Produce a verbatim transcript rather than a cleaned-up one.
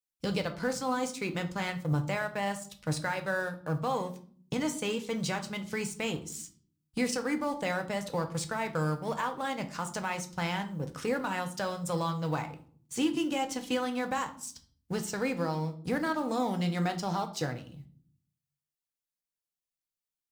You'll get a personalized treatment plan from a therapist, prescriber, or both in a safe and judgment-free space. Your Cerebral therapist or prescriber will outline a customized plan with clear milestones along the way, so you can get to feeling your best. With Cerebral, you're not alone in your mental health journey.